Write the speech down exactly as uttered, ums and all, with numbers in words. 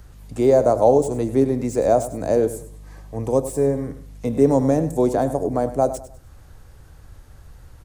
Ich gehe ja da raus und ich will in diese ersten elf. Und trotzdem, in dem Moment, wo ich einfach um meinen Platz